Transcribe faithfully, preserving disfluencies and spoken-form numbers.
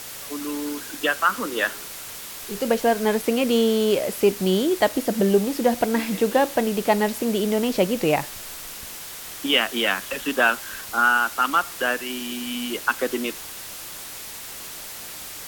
dua puluh tiga tahun ya. Itu bachelor nursingnya di Sydney, tapi sebelumnya sudah pernah juga pendidikan nursing di Indonesia gitu ya? Iya, iya. Saya sudah uh, tamat dari akademi